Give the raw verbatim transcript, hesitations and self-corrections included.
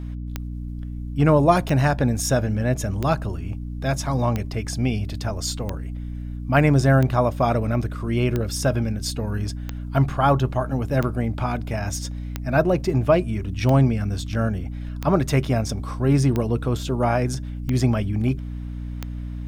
You know, a lot can happen in seven minutes, and luckily, that's how long it takes me to tell a story. My name is Aaron Califato, and I'm the creator of seven minute Stories. I'm proud to partner with Evergreen Podcasts, and I'd like to invite you to join me on this journey. I'm going to take you on some crazy roller coaster rides using my unique